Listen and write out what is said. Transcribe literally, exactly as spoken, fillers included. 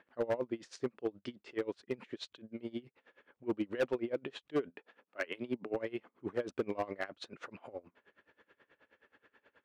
how all these simple details interested me will be readily understood by any boy who has been long absent from home.